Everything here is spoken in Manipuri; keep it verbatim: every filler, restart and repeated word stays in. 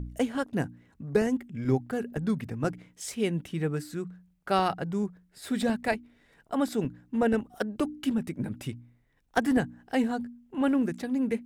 ꯑꯩꯍꯥꯛꯅ ꯕꯦꯡꯛ ꯂꯣꯀꯔ ꯑꯗꯨꯒꯤꯗꯃꯛ ꯁꯦꯟ ꯊꯤꯔꯕꯁꯨ ꯀꯥ ꯑꯗꯨ ꯁꯨꯖꯥ ꯀꯥꯏ ꯑꯃꯁꯨꯡ ꯃꯅꯝ ꯑꯗꯨꯛꯀꯤ ꯃꯇꯤꯛ ꯅꯝꯊꯤ, ꯑꯗꯨꯅ ꯑꯩꯍꯥꯛ ꯃꯅꯨꯡꯗ ꯆꯪꯅꯤꯡꯗꯦ ꯫